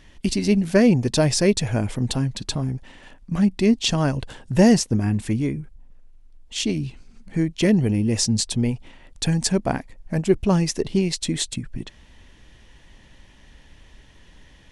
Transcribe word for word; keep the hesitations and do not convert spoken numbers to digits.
It is in vain that I say to her from time to time, "My dear child, there's the man for you." She, who generally listens to me, turns her back and replies that he is too stupid.